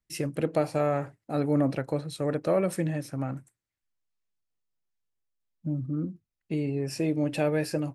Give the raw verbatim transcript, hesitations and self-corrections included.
Siempre pasa alguna otra cosa, sobre todo los fines de semana. Ujú. Y sí, muchas veces nos